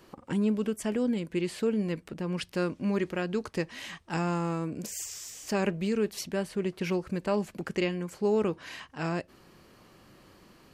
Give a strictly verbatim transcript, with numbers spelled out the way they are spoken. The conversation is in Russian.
Они будут соленые, пересоленные, потому что морепродукты э, сорбируют в себя соли тяжелых металлов, бактериальную флору. Э,